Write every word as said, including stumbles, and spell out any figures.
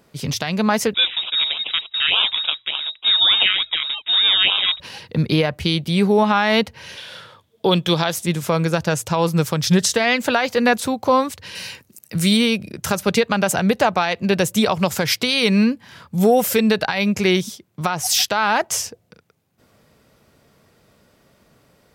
Nicht in Stein gemeißelt. Im E R P die Hoheit. Und du hast, wie du vorhin gesagt hast, tausende von Schnittstellen vielleicht in der Zukunft. Wie transportiert man das an Mitarbeitende, dass die auch noch verstehen, wo findet eigentlich was statt?